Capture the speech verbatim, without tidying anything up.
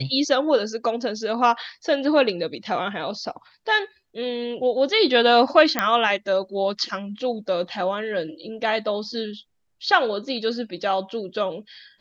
医生或者是工程师的话，甚至会领的比台湾还要少。但嗯，我我自己觉得会想要来德国常住的台湾人，应该都是像我自己，就是比较注重